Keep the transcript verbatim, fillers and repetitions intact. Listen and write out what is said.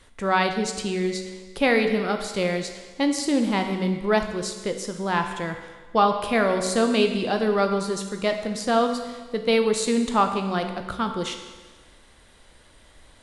dried his tears, carried him upstairs, and soon had him in breathless fits of laughter, while Carol so made the other Ruggleses forget themselves that they were soon talking like accomplished